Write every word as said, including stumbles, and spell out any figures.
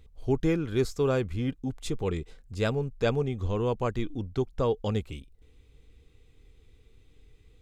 hotel রেস্তোরাঁয় ভিড় উপচে পড়ে যেমন তেমনই ঘরোয়া পার্টির উদ্যোক্তাও অনেকেই